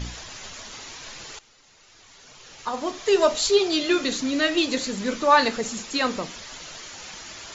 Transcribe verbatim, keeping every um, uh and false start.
А вот ты вообще не любишь, ненавидишь из виртуальных ассистентов.